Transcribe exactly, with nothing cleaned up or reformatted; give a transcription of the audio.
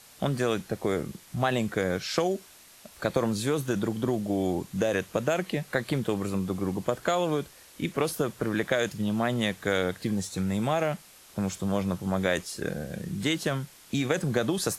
Он делает такое маленькое шоу, в котором звезды друг другу дарят подарки, каким-то образом друг друга подкалывают и просто привлекают внимание к активностям Неймара, потому что можно помогать детям. И в этом году